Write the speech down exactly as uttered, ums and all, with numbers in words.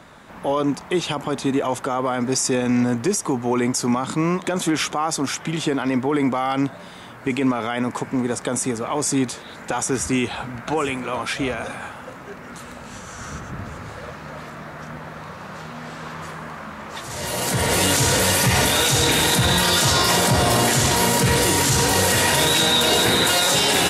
Und ich habe heute hier die Aufgabe, ein bisschen Disco-Bowling zu machen. Ganz viel Spaß und Spielchen an den Bowlingbahnen. Wir gehen mal rein und gucken, wie das Ganze hier so aussieht. Das ist die Bowling Lounge hier.